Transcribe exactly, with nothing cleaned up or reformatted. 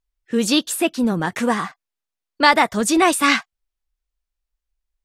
富士奇跡の幕はまだ閉じないさ。